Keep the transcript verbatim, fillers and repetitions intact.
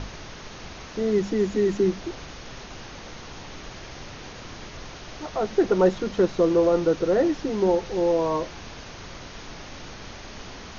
Sì, sì, sì, sì. No, aspetta, ma è successo al novantatreesimo o a...